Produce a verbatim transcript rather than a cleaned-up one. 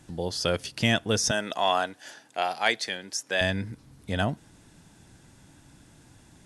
So if you can't listen on uh, iTunes, then, you know,